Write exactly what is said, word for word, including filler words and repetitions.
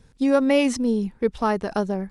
"You amaze me," replied the other.